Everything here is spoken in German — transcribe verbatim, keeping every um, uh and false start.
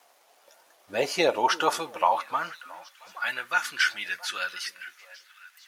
Welche Rohstoffe braucht man, um eine Waffenschmiede zu errichten?